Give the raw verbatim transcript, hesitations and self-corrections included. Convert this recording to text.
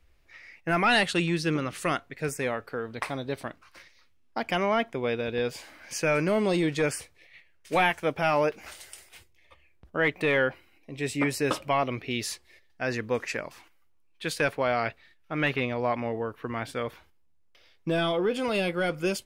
And I might actually use them in the front because they are curved. They're kind of different. I kind of like the way that is. So normally you just whack the pallet right there and just use this bottom piece as your bookshelf. Just F Y I, I'm making a lot more work for myself. Now originally I grabbed this